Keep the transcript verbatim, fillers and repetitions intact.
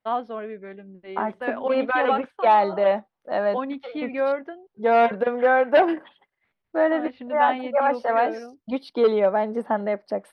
Daha zor bir bölümdeyiz. Artık bir böyle güç geldi. Evet. on ikiyi gördün. Gördüm gördüm. Böyle ha, bir şimdi ben yavaş yavaş güç geliyor. Bence sen de yapacaksın.